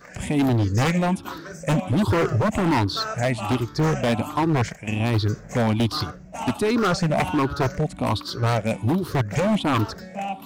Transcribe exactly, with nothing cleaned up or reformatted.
Gemini Nederland en Hugo Watermans. Hij is directeur bij de Anders Reizen Coalitie. De thema's in de afgelopen twee podcasts waren: hoe verduurzaamt